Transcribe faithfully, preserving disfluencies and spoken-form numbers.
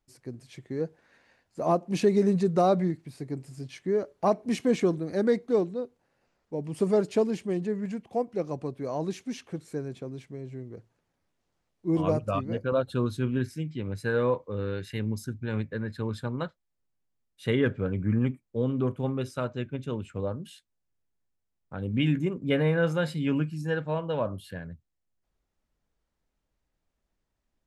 sıkıntı çıkıyor. altmışa gelince daha büyük bir sıkıntısı çıkıyor. altmış beş oldum, emekli oldu. Ama bu sefer çalışmayınca vücut komple kapatıyor. Alışmış kırk sene çalışmaya çünkü. Abi Irgat daha ne gibi. kadar çalışabilirsin ki? Mesela o e, şey Mısır piramitlerinde çalışanlar şey yapıyor. Hani günlük on dört on beş saate yakın çalışıyorlarmış. Hani bildiğin gene en azından şey yıllık izinleri falan da varmış yani.